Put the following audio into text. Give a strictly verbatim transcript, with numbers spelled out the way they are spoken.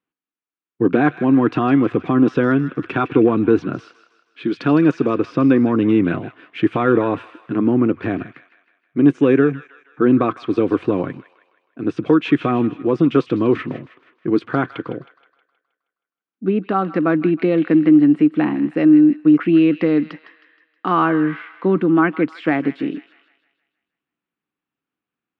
We're back one more time with Aparna Saran of Capital One Business. She was telling us about a Sunday morning email she fired off in a moment of panic. Minutes later, her inbox was overflowing, and the support she found wasn't just emotional, it was practical. We talked about detailed contingency plans, and we created our go-to-market strategy.